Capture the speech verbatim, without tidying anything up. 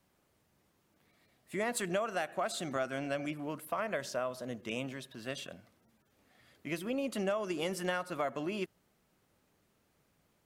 If you answered no to that question, brethren, then we would find ourselves in a dangerous position. Because we need to know the ins and outs of our belief